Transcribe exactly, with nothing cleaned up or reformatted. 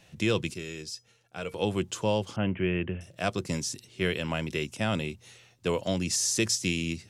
deal because out of over twelve hundred applicants here in Miami-Dade County, there were only sixty